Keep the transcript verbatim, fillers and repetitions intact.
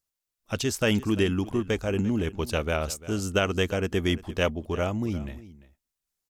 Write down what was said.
Acesta include lucruri pe care nu le poți avea astăzi, dar de care te vei putea bucura mâine.